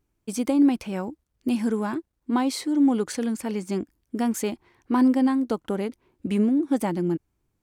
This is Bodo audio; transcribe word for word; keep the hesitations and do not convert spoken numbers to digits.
नैजिदाइन मायथाइयाव, नेहरूआ माइसुर मुलुग सोलोंसालिजों गांसे मानगोनां डक्टरेट बिमुं होजादोंमोन।